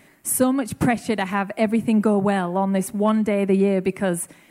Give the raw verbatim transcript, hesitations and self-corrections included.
So much pressure to have everything go well on this one day of the year because